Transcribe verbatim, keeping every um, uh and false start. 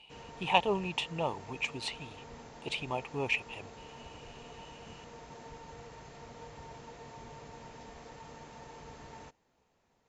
He had only to know which was he, that he might worship him.